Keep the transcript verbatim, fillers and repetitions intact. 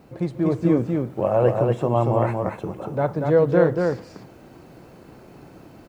Peace be with you. Wa alaikum salam wa rahmatullah. Doctor Gerald Dirks.